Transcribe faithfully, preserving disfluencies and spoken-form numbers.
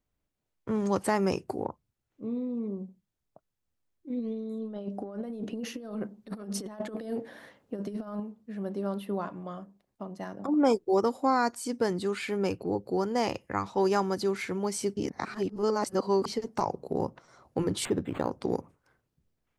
嗯，我在美国。嗯嗯，美国，那你平时有有其他周边有地方有什么地方去玩吗？放假的嗯，话？美国的话，基本就是美国国内，然后要么就是墨西哥，还有波拉斯和一些岛国，我们去的比较多。